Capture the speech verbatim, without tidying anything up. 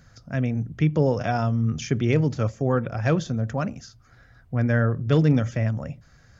I mean, people um, should be able to afford a house in their twenties when they're building their family.